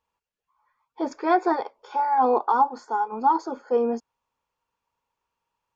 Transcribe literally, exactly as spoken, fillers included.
His grandson Karel Abelsson was also famous.